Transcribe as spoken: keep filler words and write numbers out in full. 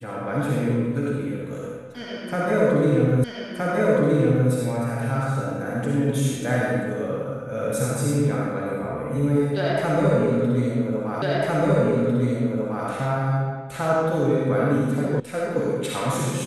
讲完全用一个独立人格的，他没有独立人格，他没有独立人格的情况下，他很难真正取代一个呃像经理这样的管理岗位，因为他没有一个独立人格的话，他没有一个独立人格的话，他他作为管理，他如果他如果尝试。